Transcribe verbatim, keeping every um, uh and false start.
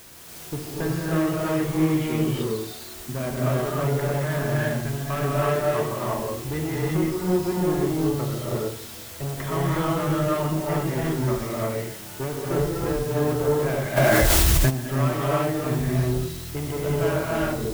and dry